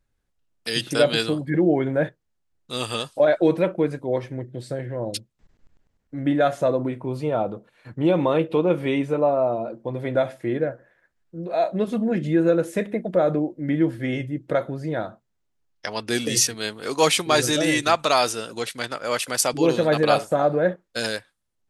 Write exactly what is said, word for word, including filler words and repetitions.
E chega Eita, é a pessoa mesmo. vira o olho, né? Aham. Olha, outra coisa que eu gosto muito no São João. Milho assado ou milho cozinhado. Minha mãe, toda vez, ela, quando vem da feira, ah, nos últimos dias, ela sempre tem comprado milho verde para cozinhar. É uma delícia Sempre. mesmo. Eu gosto mais ele na Exatamente. brasa. Eu gosto mais, na- eu acho mais Gosta saboroso mais na dele brasa. assado, é? É.